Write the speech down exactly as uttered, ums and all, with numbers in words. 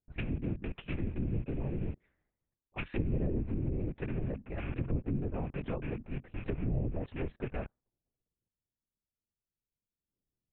और फिर इधर करके हमने दो तीन जगहों पे जॉब लग गई थी जब वो बैचलर्स का था।